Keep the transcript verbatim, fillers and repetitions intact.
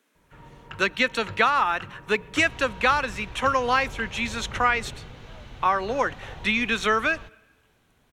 The gift of God, the gift of God is eternal life through Jesus Christ our Lord. Do you deserve it?